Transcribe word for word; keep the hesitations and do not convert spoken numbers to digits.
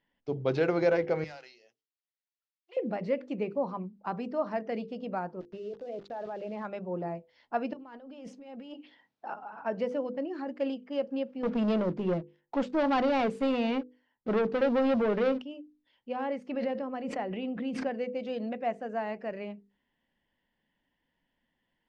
तो बजट वगैरह की कमी आ रही है। नहीं, बजट की देखो, हम अभी तो हर तरीके की बात होती है, ये तो एचआर वाले ने हमें बोला है। अभी तो मानोगे इसमें अभी अ अ, जैसे होता नहीं है, हर कलीग की अपनी-अपनी ओपिनियन होती है। कुछ तो हमारे यहाँ ऐसे हैं, रोतड़े वो ये बोल रहे हैं कि यार इसकी बजाय तो हमारी सैलरी इंक्रीज़ कर देते जो इनमें पैसा ज़ाया कर रहे हैं।